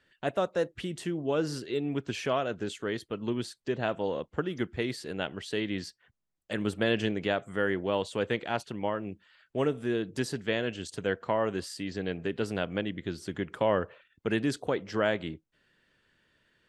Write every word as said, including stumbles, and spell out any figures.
I thought that P two was in with the shot at this race, but Lewis did have a, a pretty good pace in that Mercedes and was managing the gap very well. So I think Aston Martin, one of the disadvantages to their car this season, and it doesn't have many because it's a good car, but it is quite draggy.